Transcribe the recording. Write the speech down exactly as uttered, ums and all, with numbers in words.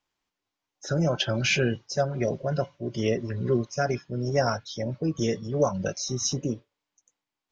曾有尝试将有关的蝴蝶引入加利福尼亚甜灰蝶以往的栖息地。